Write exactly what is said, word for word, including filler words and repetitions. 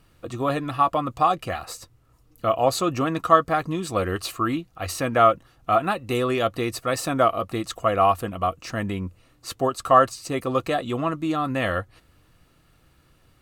to go ahead and hop on the podcast. Uh, also, join the Card Pack newsletter. It's free. I send out, uh, not daily updates, but I send out updates quite often about trending sports cards to take a look at. You'll want to be on there.